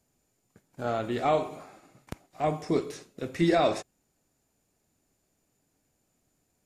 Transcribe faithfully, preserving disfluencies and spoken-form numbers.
uh, the out output, the P out.